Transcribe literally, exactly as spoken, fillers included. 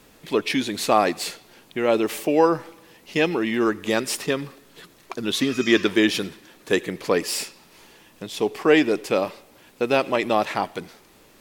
People are choosing sides. You're either for him or you're against him, and there seems to be a division taking place. And so pray that uh, that, that might not happen.